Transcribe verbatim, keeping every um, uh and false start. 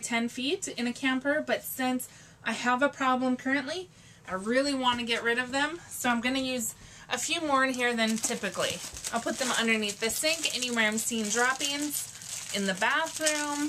ten feet in a camper, but since I have a problem currently, I really want to get rid of them, so I'm going to use a few more in here than typically. I'll put them underneath the sink, anywhere I'm seeing droppings, in the bathroom,